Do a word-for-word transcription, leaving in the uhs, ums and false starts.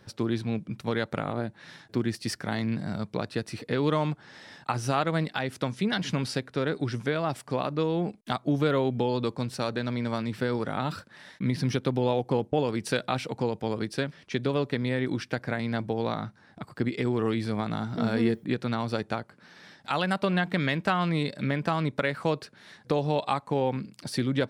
z turizmu tvoria práve turisti z krajín platiacich eurom. A zároveň aj v tom finančnom sektore už veľa vkladov a úverov bolo dokonca denominovaných v eurách. Myslím, že to bolo okolo polovice, až okolo polovice. Čiže do veľkej miery už tá krajina bola ako keby euroizovaná. Mm-hmm. Je, je to naozaj tak. Ale na to nejaký mentálny, mentálny prechod toho, ako si ľudia